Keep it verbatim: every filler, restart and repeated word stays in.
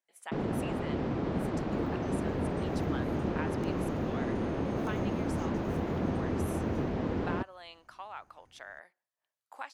second season. Listen to new episodes each month as we explore finding yourself before divorce, battling call-out culture,